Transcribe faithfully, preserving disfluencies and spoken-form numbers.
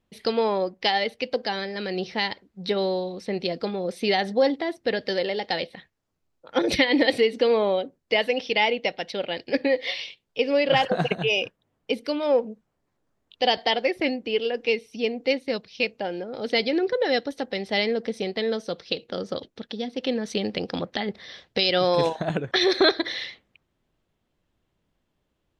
Es como cada vez que tocaban la manija, yo sentía como si das vueltas, pero te duele la cabeza. O sea, no sé, es como te hacen girar y te apachurran. Es muy raro porque es como tratar de sentir lo que siente ese objeto, ¿no? O sea, yo nunca me había puesto a pensar en lo que sienten los objetos, o porque ya sé que no sienten como tal, pero Claro.